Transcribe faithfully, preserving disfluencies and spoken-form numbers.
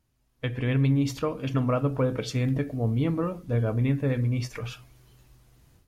El Primer Ministro es nombrado por el Presidente como miembro del Gabinete de Ministros.